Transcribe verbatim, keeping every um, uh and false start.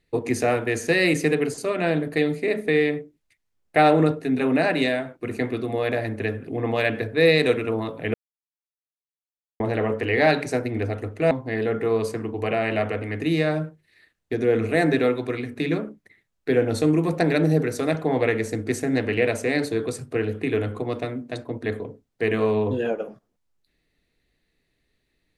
o quizás de seis, siete personas en las que hay un jefe. Cada uno tendrá un área. Por ejemplo, tú moderas en tres- uno modera en tres D, el otro, mo- el otro de la parte legal, quizás de ingresar los planos, el otro se preocupará de la planimetría y otro del render o algo por el estilo. Pero no son grupos tan grandes de personas como para que se empiecen a pelear ascenso y cosas por el estilo. No es como tan, tan complejo. Pero Claro.